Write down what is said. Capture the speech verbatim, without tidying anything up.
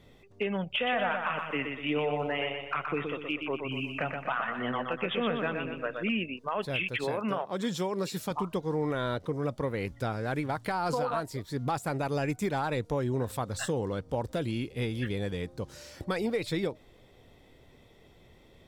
e non c'era adesione a questo tipo di campagna, no? Perché sono esami invasivi, ma oggigiorno certo, oggigiorno si fa tutto con una, con una provetta, arriva a casa, oh, anzi basta andarla a ritirare e poi uno fa da solo e porta lì e gli viene detto. Ma invece io